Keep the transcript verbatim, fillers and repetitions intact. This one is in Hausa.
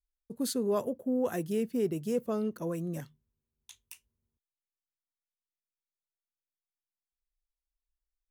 kusurwa uku a gefe da gefen ƙawanya.